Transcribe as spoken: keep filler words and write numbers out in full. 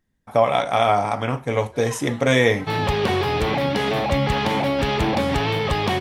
A, a- a menos que lo estés siempre